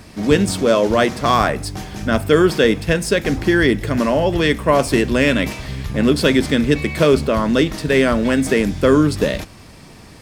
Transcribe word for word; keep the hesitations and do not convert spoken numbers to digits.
Wind swell, right tides. Now Thursday, ten second period coming all the way across the Atlantic, and looks like it's going to hit the coast on late today on Wednesday and Thursday.